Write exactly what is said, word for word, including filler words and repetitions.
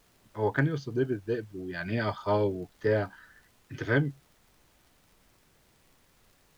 هو كان يقصد ايه بالذئب، ويعني ايه اخاه وبتاع؟ انت فاهم؟